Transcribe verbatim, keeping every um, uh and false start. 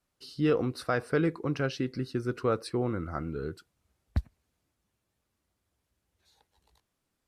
hier um zwei völlig unterschiedliche Situationen handelt.